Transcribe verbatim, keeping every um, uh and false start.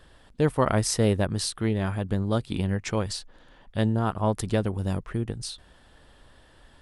Therefore I say that Miss Greenow had been lucky in her choice, and not altogether without prudence.